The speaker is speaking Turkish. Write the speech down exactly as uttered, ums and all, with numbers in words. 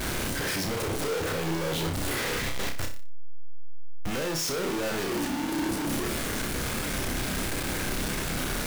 hizmet etti Erkan yıllarca. Neyse yani